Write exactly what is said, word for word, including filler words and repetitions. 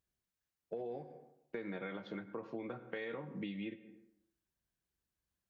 o tener relaciones profundas, pero vivir